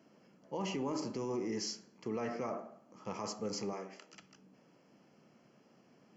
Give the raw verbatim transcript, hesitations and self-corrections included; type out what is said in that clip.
All she wants to do is to liven up her husband's life.